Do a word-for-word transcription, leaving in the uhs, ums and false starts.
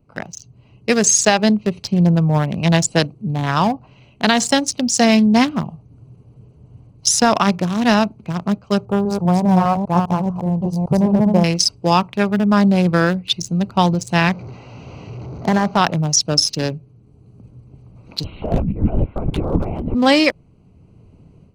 Chris. It was seven fifteen in the morning, and I said, now? And I sensed him saying, now. So I got up, got my clippers, went out, got my dentist, put in the face, walked over to my neighbor. She's in the cul-de-sac. And I thought, am I supposed to just set up here by the front door randomly?